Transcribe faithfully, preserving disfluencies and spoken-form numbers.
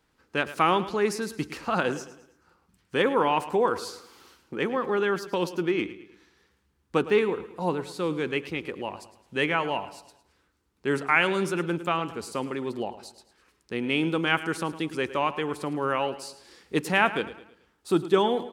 that found places because they were off course. They weren't where they were supposed to be. But they were, oh, they're so good, they can't get lost. They got lost. There's islands that have been found because somebody was lost. They named them after something because they thought they were somewhere else. It's happened. So don't